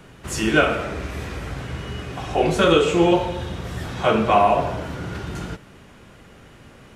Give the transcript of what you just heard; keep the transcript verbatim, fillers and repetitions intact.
极了。红色的书很薄。